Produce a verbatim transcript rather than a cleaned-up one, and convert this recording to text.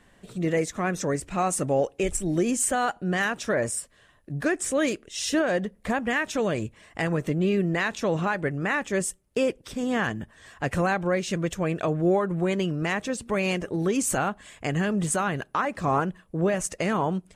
Making today's crime stories possible, it's Leesa Mattress. Good sleep should come naturally, and with the new natural hybrid mattress, it can. A collaboration between award-winning mattress brand Leesa and home design icon West Elm.